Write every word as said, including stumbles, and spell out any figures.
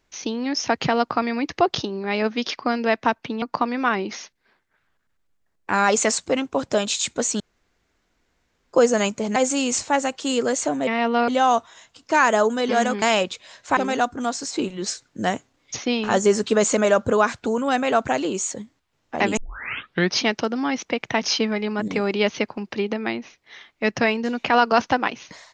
Sim, só que ela come muito pouquinho. Aí eu vi que quando é papinha, come mais. Ah, isso é super importante. Tipo assim, coisa na internet. Faz isso, faz aquilo, esse é o me- Ela, melhor. Que, cara, o melhor é o uhum, net. Faz o sim, melhor para nossos filhos, né? sim, Às vezes o que vai ser melhor pro Arthur não é melhor pra Alissa. é Alice, verdade. Eu tinha toda uma expectativa ali, uma né? teoria a ser cumprida, mas eu tô indo no que ela gosta mais.